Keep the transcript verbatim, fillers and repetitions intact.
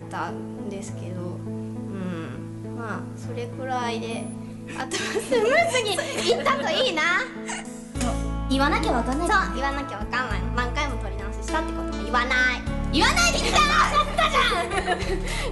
たんですけど、うん、まあそれくらいで、あとスムーズにいったといいな。言わなきゃわかんない。そう、言わなきゃわかんない。何回も撮り直ししたってことも言わない。言わないで言ったー。やったじゃん。